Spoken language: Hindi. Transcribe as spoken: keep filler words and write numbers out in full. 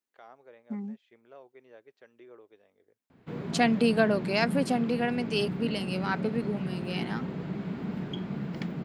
काम करेंगे अपने, शिमला होके नहीं जाके चंडीगढ़ होके जाएंगे फिर। चंडीगढ़ होके यार, फिर चंडीगढ़ में देख भी लेंगे, वहाँ पे भी घूमेंगे है ना।